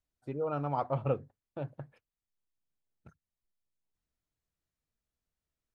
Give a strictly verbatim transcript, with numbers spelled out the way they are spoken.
سرير وانا انام على الارض.